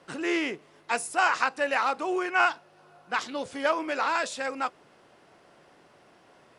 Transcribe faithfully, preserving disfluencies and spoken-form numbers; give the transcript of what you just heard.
نخلي الساحة لعدونا. نحن في يوم العاشر